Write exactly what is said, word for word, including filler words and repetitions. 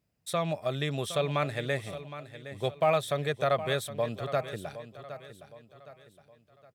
କସମ୍ ଅଲି ମୁସଲମାନ ହେଲେ ହେଁ, ଗୋପାଳ ସଙ୍ଗେ ତାର ବେଶ୍ ବନ୍ଧୁତା ଥିଲା ।